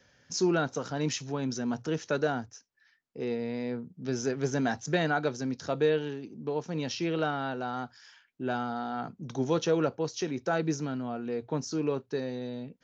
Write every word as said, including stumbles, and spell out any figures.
צולה, צרכנים שבועים, זה מטריף את הדעת, וזה, וזה מעצבן. אגב, זה מתחבר באופן ישיר ל, ל, לתגובות שהיו לפוסט של איתי בזמנו, על קונסולות